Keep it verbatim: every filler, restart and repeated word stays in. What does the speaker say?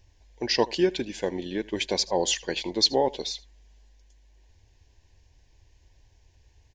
und schockierte die Familie durch das Aussprechen des Wortes.